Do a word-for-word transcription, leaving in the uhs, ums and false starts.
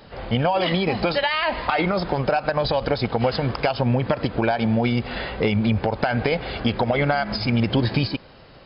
y no va a venir. Entonces ahí nos contrata a nosotros, y como es un caso muy particular y muy eh, importante, y como hay una similitud física